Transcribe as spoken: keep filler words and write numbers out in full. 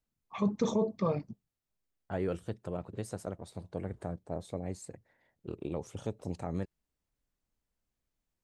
حط خطة. ايوه الخطه بقى، كنت لسه اسالك اصلا، كنت اقول لك انت انت اصلا عايز، لو في خطه انت عاملها